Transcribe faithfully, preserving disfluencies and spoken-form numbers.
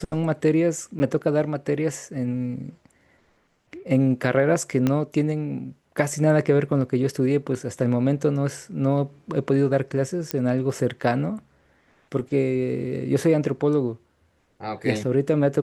son materias, me toca dar materias en, en carreras que no tienen casi nada que ver con lo que yo estudié, pues hasta el momento no es, no he podido dar clases en algo cercano, porque yo soy antropólogo Ah, ok. y hasta ahorita me ha